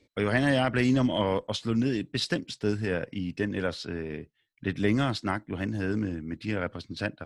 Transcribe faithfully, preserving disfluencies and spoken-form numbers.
Og Johanna og jeg er blevet enige om at, at slå ned et bestemt sted her i den ellers øh, lidt længere snak, Johanna havde med, med de her repræsentanter